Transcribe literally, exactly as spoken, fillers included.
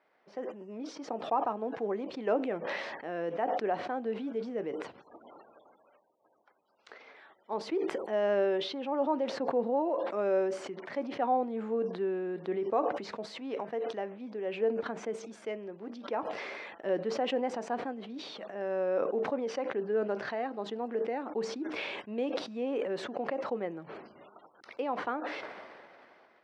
mille six cent trois pardon, pour l'épilogue, euh, date de la fin de vie d'Élisabeth. Ensuite, euh, chez Jean-Laurent del Socorro, euh, c'est très différent au niveau de, de l'époque, puisqu'on suit en fait la vie de la jeune princesse Hissène Boudica, euh, de sa jeunesse à sa fin de vie, euh, au premier siècle de notre ère, dans une Angleterre aussi, mais qui est euh, sous conquête romaine. Et enfin,